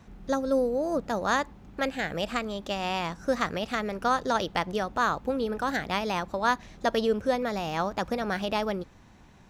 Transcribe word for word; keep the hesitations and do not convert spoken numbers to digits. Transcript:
เรารู้แต่ว่ามันหาไม่ทันไงแกคือหาไม่ทันมันก็รออีกแป๊บเดียวเปล่าพรุ่งนี้มันก็หาได้แล้วเพราะว่าเราไปยืมเพื่อนมาแล้วแต่เพื่อนเอามาให้ได้วันนี้